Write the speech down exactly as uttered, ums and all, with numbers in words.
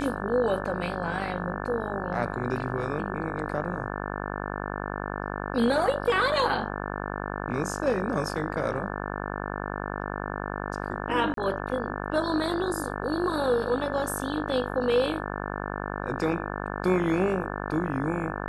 de rua também lá, é muito... Ah, comida de rua eu não, não encaro, não. Não encara? Não sei, não, se eu encaro. Ah, pô, tem, pelo menos uma, um negocinho tem que comer. Eu tenho um tunhum, tunhum.